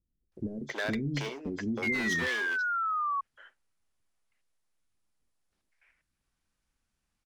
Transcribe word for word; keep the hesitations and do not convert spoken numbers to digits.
Clark Kent o Bruce Wayne.